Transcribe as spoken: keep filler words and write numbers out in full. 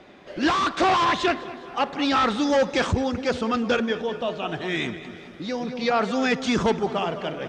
लाखों आशिक अपनी आरजुओं के खून के समंदर में गोताज़न हैं। ये उनकी आरजुएं चीखो पुकार कर रही।